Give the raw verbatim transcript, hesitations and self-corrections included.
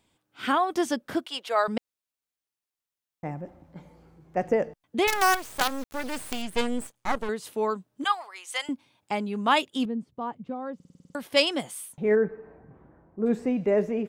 How does a cookie jar make have it? That's it. There are some for the seasons, others for no reason, and you might even spot jars that are famous. Here's Lucy, Desi,